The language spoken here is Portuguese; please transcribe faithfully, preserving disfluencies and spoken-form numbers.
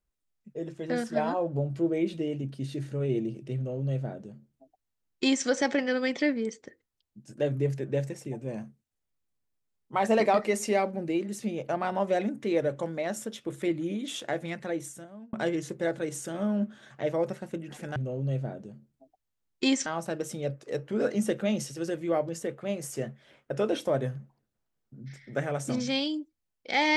Ele fez esse Aham. álbum pro ex dele, que chifrou ele, e terminou o noivado. Isso você aprendeu numa entrevista. Deve, deve ter, deve ter sido, é. Mas é legal que esse álbum dele, assim, é uma novela inteira. Começa, tipo, feliz, aí vem a traição, aí ele supera a traição, aí volta a ficar feliz no final do noivado. Isso. Não, sabe, assim, é, é tudo em sequência. Se você viu o álbum em sequência, é toda a história da relação. Gente. É,